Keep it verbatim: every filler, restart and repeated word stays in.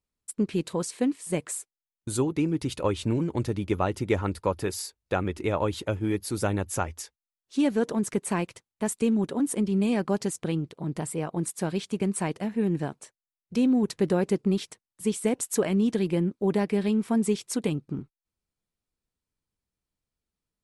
erster Petrus fünf sechs. So demütigt euch nun unter die gewaltige Hand Gottes, damit er euch erhöhe zu seiner Zeit. Hier wird uns gezeigt, dass Demut uns in die Nähe Gottes bringt und dass er uns zur richtigen Zeit erhöhen wird. Demut bedeutet nicht, sich selbst zu erniedrigen oder gering von sich zu denken.